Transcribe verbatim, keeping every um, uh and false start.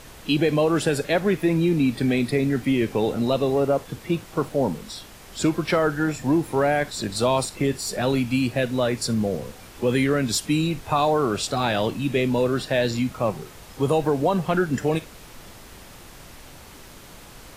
eBay Motors has everything you need to maintain your vehicle and level it up to peak performance. Superchargers, roof racks, exhaust kits, L E D headlights, and more. Whether you're into speed, power, or style, eBay Motors has you covered. With over one hundred twenty